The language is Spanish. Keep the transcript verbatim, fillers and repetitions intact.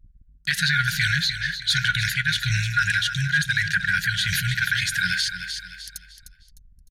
Estas grabaciones son reconocidas como una de las cumbres de la interpretación sinfónica registradas.